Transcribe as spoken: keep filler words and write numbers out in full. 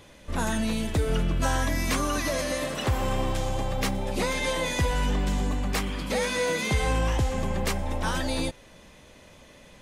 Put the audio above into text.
I need a girl like you, yeah, yeah. Yeah, yeah, yeah. Yeah, yeah, yeah. I need